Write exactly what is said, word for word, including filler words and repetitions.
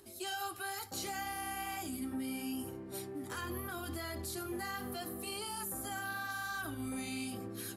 You betrayed me, and I know that you'll never feel sorry